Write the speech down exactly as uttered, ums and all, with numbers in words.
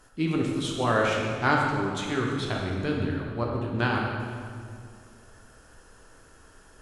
Even if the squire should afterwards hear of his having been there, what would it matter?